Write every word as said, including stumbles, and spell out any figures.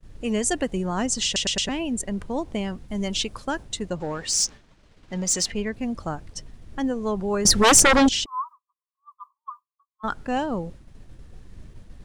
Elizabeth Eliza shook reins and pulled them, and then she clucked to the horse, and Missus Peterkin clucked, and the little boys whistled and shouted, and the horse would not go.